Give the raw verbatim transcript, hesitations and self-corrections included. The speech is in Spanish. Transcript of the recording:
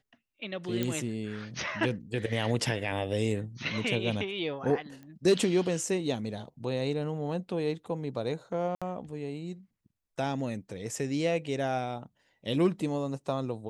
y no pudimos sí, ir. Sí. Yo, yo tenía muchas ganas de ir. Muchas sí, ganas. Igual. Oh, de hecho, yo pensé, ya, mira, voy a ir en un momento, voy a ir con mi pareja, voy a ir. Estábamos entre ese día que era el último donde estaban los